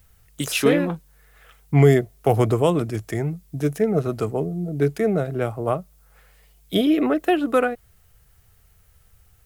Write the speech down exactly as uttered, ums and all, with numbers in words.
І Все. чуємо. Ми погодували дитину, дитина задоволена, дитина лягла, і ми теж збираємо.